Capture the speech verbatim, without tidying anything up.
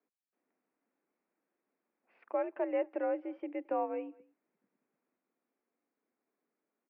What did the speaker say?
сколько лет розе сябитовой